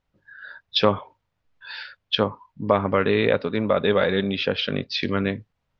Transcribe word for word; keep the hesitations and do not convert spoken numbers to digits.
চ চ বাহ বাড়ে, এতদিন বাদে বাইরের নিঃশ্বাসটা নিচ্ছি মানে।